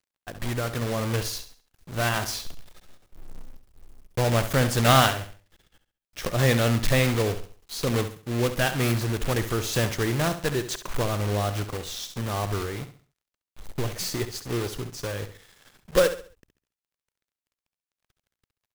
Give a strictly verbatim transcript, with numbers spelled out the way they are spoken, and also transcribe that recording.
You're not going to want to miss that. Well, my friends and I try and untangle some of what that means in the twenty-first century. Not that it's chronological snobbery, like C S Lewis would say, but